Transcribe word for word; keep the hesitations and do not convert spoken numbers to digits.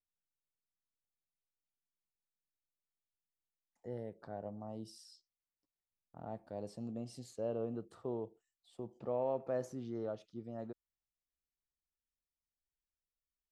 É, cara, mas. Ah, cara, sendo bem sincero, eu ainda tô. Sou pró P S G. Acho que vem a.